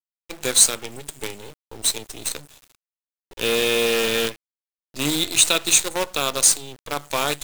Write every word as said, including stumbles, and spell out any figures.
deve saber muito bem, né, como cientista, é, de estatística voltada assim, para Python